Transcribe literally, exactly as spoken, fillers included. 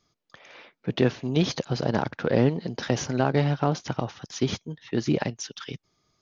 Wir dürfen nicht aus einer aktuellen Interessenlage heraus darauf verzichten, für sie einzutreten.